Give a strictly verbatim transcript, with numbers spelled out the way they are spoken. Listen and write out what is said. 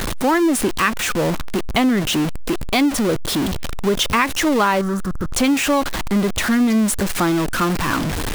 Form is the actual, the energy, the entelechy, which actualizes the potential and determines the final compound.